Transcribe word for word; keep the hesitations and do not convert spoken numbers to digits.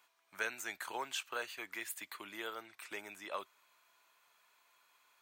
Wenn Synchronsprecher gestikulieren, klingen sie authentisch.